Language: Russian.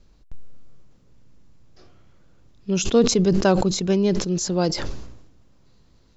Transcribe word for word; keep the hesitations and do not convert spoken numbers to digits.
ну что тебе так у тебя нет танцевать